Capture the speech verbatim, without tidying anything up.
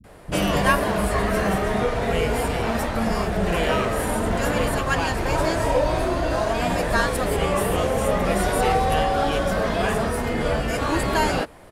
Esperamos, pues, no sé cómo crees. Yo me hice varias veces, no me canso de decir.